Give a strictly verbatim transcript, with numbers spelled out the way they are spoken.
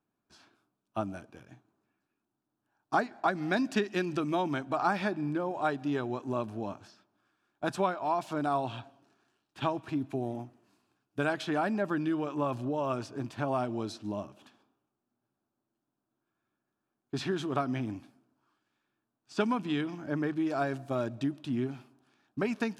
on that day. I, I meant it in the moment, but I had no idea what love was. That's why often I'll tell people that actually I never knew what love was until I was loved. Because here's what I mean. Some of you, and maybe I've uh, duped you, may think